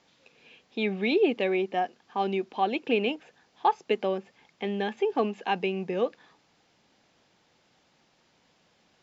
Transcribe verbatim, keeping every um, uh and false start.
He reiterated how new polyclinics hospitals and nursing homes are being built